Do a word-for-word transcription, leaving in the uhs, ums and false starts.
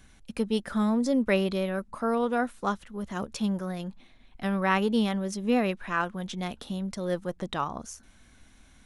It could be combed and braided or curled or fluffed without tingling, and Raggedy Ann was very proud when Jeanette came to live with the dolls.